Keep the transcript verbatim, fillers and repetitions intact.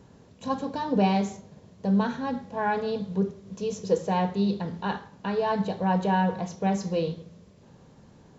Choa West, the Mahaprajna Buddhist Society and Ayer Rajah Expressway